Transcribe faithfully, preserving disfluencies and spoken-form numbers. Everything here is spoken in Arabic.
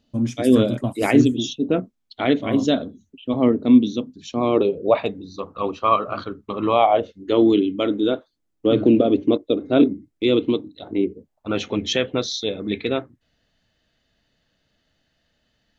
هو مش مستعد ايوه، يطلع في هي عايزه الصيف و... بالشتاء. عارف، اه. عايزه في شهر كام بالظبط؟ في شهر واحد بالظبط، او شهر اخر اللي هو عارف الجو البرد ده، اللي هو مم. يكون بقى بتمطر ثلج. هي بتمطر يعني. انا ش- كنت شايف ناس قبل كده